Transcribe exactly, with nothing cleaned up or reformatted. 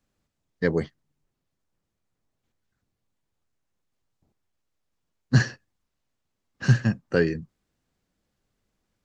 Ya voy. Está bien.